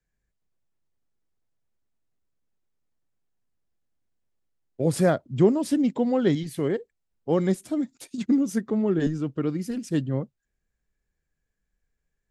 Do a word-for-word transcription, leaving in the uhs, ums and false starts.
O sea, yo no sé ni cómo le hizo, ¿eh? Honestamente, yo no sé cómo le hizo, pero dice el señor